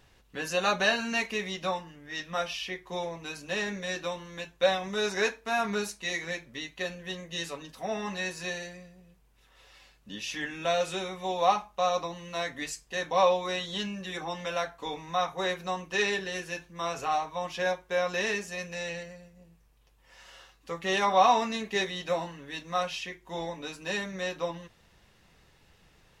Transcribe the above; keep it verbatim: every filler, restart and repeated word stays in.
Mais elle a belle nek evidon, vid ma cheko neus ne medon, met per meus gret per meus kegret, biken vin giz an itron eze. Di chul a ze vo ar pardon, a gwiske brao e yin du hon, me la kom a c'hwev nan telezet, ma zavan cher per les enet. Toke a brao nink evidon, vid ma cheko neus ne medon,